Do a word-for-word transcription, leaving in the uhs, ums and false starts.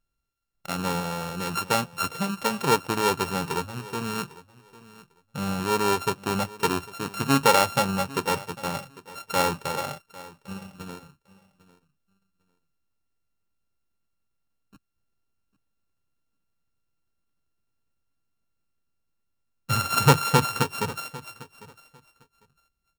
あのー、ね、時間、時間短とか来るわけじゃないけど、本当に、うん、夜遅くなってるし、気づいたら朝になってたとかがあるから、うん、